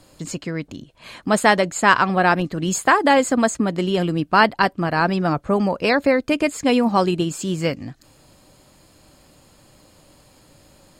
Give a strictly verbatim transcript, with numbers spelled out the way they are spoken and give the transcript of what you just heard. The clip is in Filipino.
security. Masadagsa ang maraming turista dahil sa mas madali ang lumipad at maraming mga promo airfare tickets ngayong holiday season.